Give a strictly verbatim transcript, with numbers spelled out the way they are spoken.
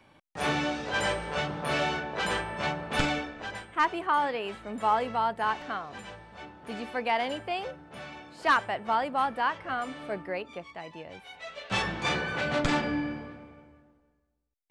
Happy holidays from volleyball dot com. Did you forget anything? Shop at volleyball dot com for great gift ideas.